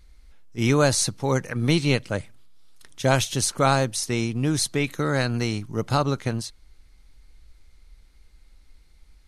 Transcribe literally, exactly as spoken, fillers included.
the U S support immediately. Josh describes the new speaker and the Republicans